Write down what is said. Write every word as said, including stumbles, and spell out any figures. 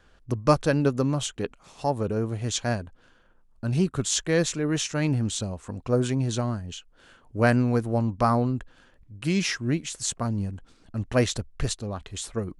The butt end of the musket hovered over his head, and he could scarcely restrain himself from closing his eyes, when, with one bound, Guiche reached the Spaniard and placed a pistol at his throat.